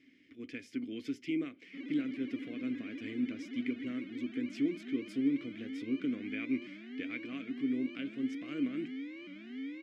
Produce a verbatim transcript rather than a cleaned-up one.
Proteste großes Thema. Die Landwirte fordern weiterhin, dass die geplanten Subventionskürzungen komplett zurückgenommen werden. Der Agrarökonom Alfons Bahlmann